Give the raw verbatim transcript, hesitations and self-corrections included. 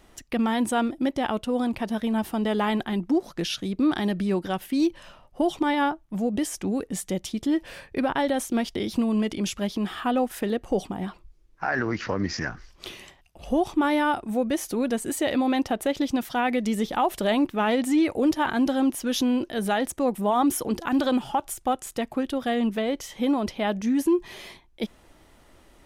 gemeinsam mit der Autorin Katharina von der Leyen ein Buch geschrieben, eine Biografie. Hochmeier, wo bist du, ist der Titel. Über all das möchte ich nun mit ihm sprechen. Hallo Philipp Hochmeier. Hallo, ich freue mich sehr. Hochmeier, wo bist du? Das ist ja im Moment tatsächlich eine Frage, die sich aufdrängt, weil sie unter anderem zwischen Salzburg, Worms und anderen Hotspots der kulturellen Welt hin und her düsen.